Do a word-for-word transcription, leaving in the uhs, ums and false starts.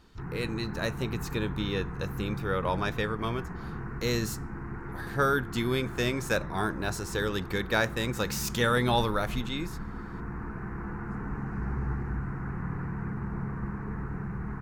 and it, I think it's going to be a, a theme throughout all my favorite moments, is her doing things that aren't necessarily good guy things, like scaring all the refugees.